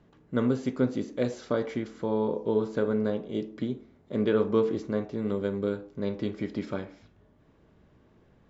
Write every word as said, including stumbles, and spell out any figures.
Number sequence IS S five three four O seven nine eight P and Date of birth IS nineteen November nineteen fifty five